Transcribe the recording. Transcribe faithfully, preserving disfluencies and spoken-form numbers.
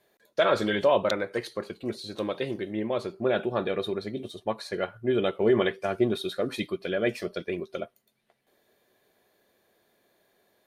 Tänaseni oli tavapärane, et eksportijad kindlustasid oma tehinguid minimaalselt mõne tuhande euro suuruse kindlustusmaksega. Nüüd on aga võimalik teha kindlustus ka üksikutele ja väiksematele tehingutele.